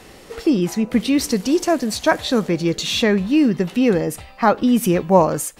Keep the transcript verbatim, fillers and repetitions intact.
Please, we produced a detailed instructional video to show you, the viewers, how easy it was.